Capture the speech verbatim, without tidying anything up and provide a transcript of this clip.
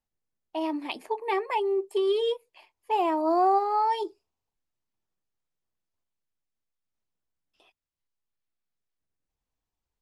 Em hạnh phúc lắm anh Chí. Phèo ơi.